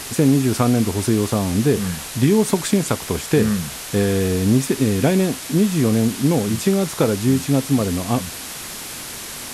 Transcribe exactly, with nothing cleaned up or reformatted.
にせんにじゅうさんねんど補正予算案で利用促進策として、うんえー、来年にじゅうよねんのいちがつからじゅういちがつまでのあ